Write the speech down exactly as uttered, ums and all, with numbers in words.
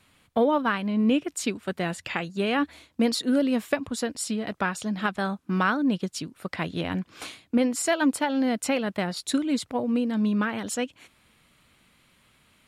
overvejende negativ for deres karriere, mens yderligere fem procent siger, at barslen har været meget negativ for karrieren. Men selvom tallene taler deres tydelige sprog, mener Mie Maj altså ikke,